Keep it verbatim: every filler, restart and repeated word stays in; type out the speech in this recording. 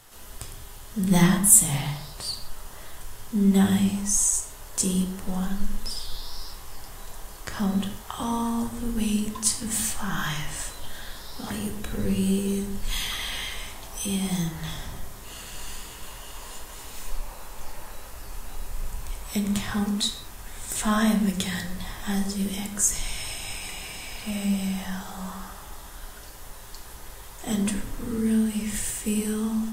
That's it. Nice deep ones. Count all the way to five while you breathe in and count five again as you exhale and really feel